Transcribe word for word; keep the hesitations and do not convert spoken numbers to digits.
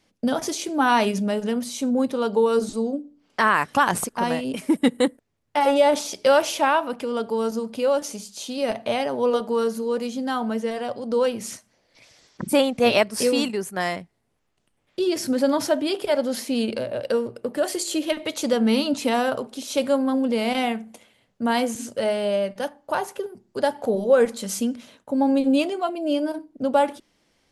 Não assisti mais, mas lembro de assistir muito Lagoa Azul. Ah, clássico, né? Aí, aí ach- eu achava que o Lagoa Azul que eu assistia era o Lagoa Azul original, mas era o dois. Sim, tem- é dos Eu filhos, né? Isso, mas eu não sabia que era dos filhos. Eu, o que eu assisti repetidamente é o que chega uma mulher mais é, da, quase que da corte, assim, com uma menina e uma menina no barquinho.